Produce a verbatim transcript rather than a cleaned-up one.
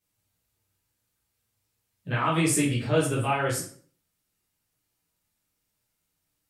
And obviously, because the virus